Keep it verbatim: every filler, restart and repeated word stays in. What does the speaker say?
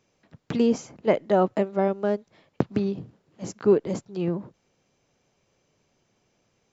please let the environment be as good as new